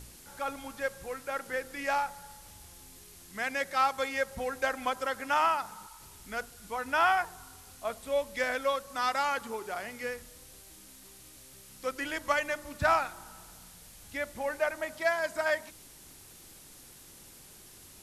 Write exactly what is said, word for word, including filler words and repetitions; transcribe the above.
कल मुझे फोल्डर भेज दिया, मैंने कहा भाई ये फोल्डर मत रखना, न वरना अशोक गहलोत नाराज हो जाएंगे। तो दिलीप भाई ने पूछा कि फोल्डर में क्या ऐसा है कि